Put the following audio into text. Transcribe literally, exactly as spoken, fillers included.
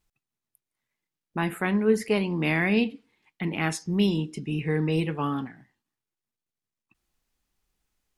My friend was getting married and asked me to be her maid of honor.